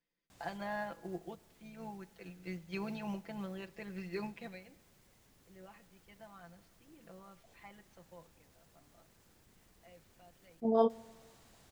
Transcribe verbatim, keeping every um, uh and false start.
انا واوضتي وتلفزيوني، وممكن من غير تلفزيون كمان، لوحدي كده مع نفسي، اللي هو في حالة صفاء كده، فاهمة؟ آه، فتلاقي واو.